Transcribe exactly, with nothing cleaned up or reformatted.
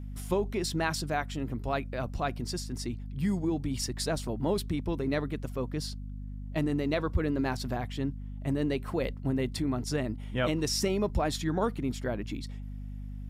focus, massive action, and comply, apply consistency, you will be successful. Most people, they never get the focus, and then they never put in the massive action, and then they quit when they're two months in. Yep. And the same applies to your marketing strategies.